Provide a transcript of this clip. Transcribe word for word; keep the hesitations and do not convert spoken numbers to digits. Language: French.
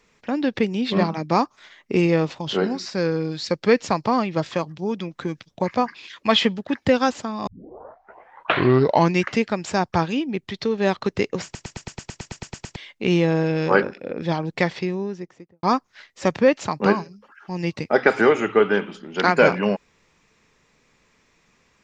plein de péniches vers Hmm. là-bas. Et euh, franchement, Oui. ça, ça peut être sympa, hein. Il va faire beau, donc euh, pourquoi pas. Moi, je fais beaucoup de terrasses, hein, euh, en été comme ça à Paris, mais plutôt vers côté et Oui. euh, vers le Café Rose, et cetera. Ça peut être sympa, Oui. hein, en été. Ah, Caféo, je connais parce que Ah j'habitais à bah, Lyon.